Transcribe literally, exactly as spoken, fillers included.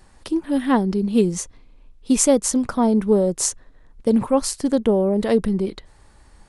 Taking her hand in his, he said some kind words, then crossed to the door and opened it.